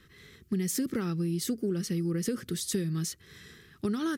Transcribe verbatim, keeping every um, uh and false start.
mõne sõbra või sugulase juures õhtust söömas, on alati